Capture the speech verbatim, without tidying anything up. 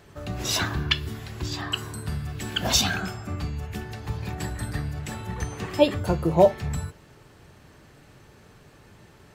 想想よしゃん。はい、確保。